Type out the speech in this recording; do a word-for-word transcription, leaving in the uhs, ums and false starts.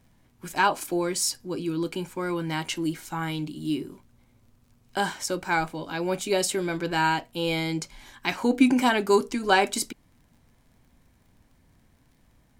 Without force, what you're looking for will naturally find you. Ugh, so powerful. I want you guys to remember that, and I hope you can kind of go through life just be